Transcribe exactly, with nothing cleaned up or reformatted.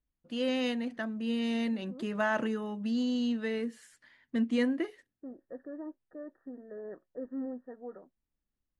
tienes también, en Ujú. qué barrio vives, ¿me entiendes? Sí, es que dicen que Chile es muy seguro.